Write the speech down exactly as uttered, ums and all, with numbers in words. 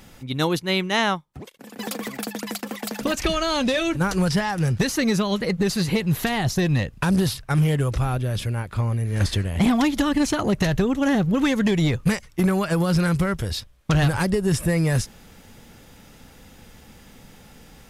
You know his name now. What's going on, dude? Nothing. What's happening? This thing is all. This is hitting fast, isn't it? I'm just. I'm here to apologize for not calling in yesterday. Man, why are you talking us out like that, dude? What happened? What did we ever do to you? Man, you know what? It wasn't on purpose. What happened? You know, I did this thing yes.